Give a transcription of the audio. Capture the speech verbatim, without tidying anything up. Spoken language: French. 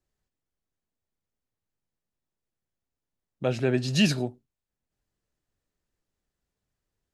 Bah, je lui avais dit dix, gros.